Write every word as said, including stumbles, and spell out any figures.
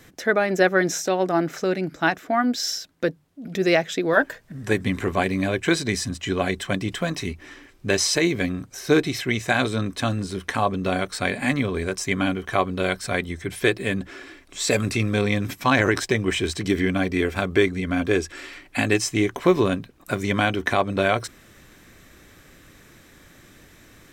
turbines ever installed on floating platforms, but do they actually work? They've been providing electricity since July twenty twenty. They're saving thirty-three thousand tons of carbon dioxide annually. That's the amount of carbon dioxide you could fit in seventeen million fire extinguishers, to give you an idea of how big the amount is. And it's the equivalent of the amount of carbon dioxide